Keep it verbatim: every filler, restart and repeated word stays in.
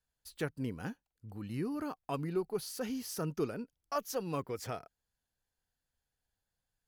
चटनीमा गुलियो र अमिलोको सही सन्तुलन अचम्मको छ।